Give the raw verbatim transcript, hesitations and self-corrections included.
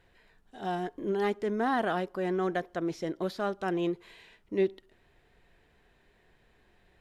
Näiden määräaikojen noudattamisen osalta niin nyt